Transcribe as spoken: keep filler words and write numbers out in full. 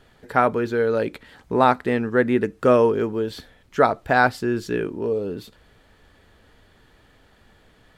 The Cowboys are like locked in, ready to go. It was drop passes. It was